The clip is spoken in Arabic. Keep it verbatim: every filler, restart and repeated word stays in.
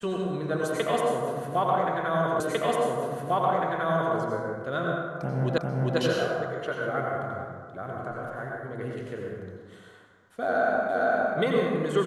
من ده مستحيل اصلا في بعض الاحيان ان احنا نعرف مستحيل اصلا في بعض الاحيان ان احنا نعرف الاسباب. تمام تمام وده تمام. وده شغل شغل العالم بتاعنا العالم بتاعنا في حاجات مجاهيل كتير جدا. فمن النزول